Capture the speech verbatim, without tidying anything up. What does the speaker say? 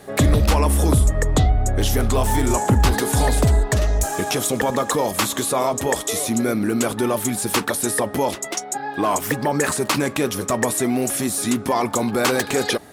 qui n'ont pas la frousse. Et je viens de la ville la plus belle de France. Les keufs sont pas d'accord vu ce que ça rapporte. Ici même le maire de la ville s'est fait casser sa porte. La vie de ma mère c'est naked, je vais tabasser mon fils, il parle comme Bereket.